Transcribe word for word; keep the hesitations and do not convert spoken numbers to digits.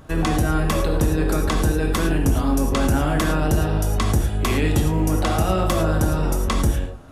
तो दिल का कत्ल कर नाम बना डाला, ये झूमता